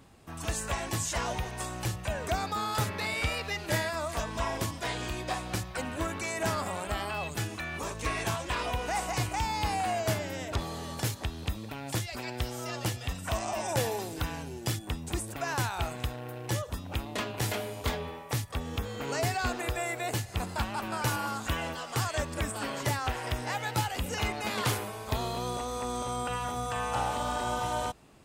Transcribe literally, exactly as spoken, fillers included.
Twist and shout. Come on, baby, now. Come on, baby. And work it on out. Work it on out. Hey, hey, hey. See, I got this seven minutes. Oh, twist about. Lay it on me, baby. On a twisted shout. Everybody sing now.